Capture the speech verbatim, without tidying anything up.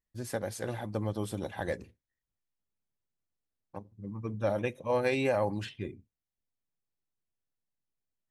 تسأل أسئلة لحد ما توصل للحاجة دي. طب برد عليك اه هي او مش هي.